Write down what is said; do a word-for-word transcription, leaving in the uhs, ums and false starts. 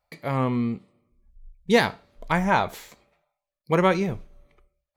Um, yeah, I have. What about you?